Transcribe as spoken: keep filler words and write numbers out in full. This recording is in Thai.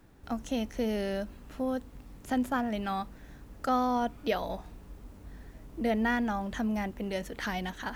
โอเคคือพูดสั้นๆเลยเนาะก็เดี๋ยวเดือนหน้าน้องทำงานเป็นเดือนสุดท้ายนะคะ